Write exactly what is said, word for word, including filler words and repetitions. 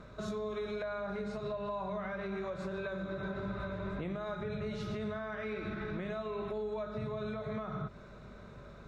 رسول الله صلى الله عليه وسلم لما في الاجتماع من القوة واللحمة.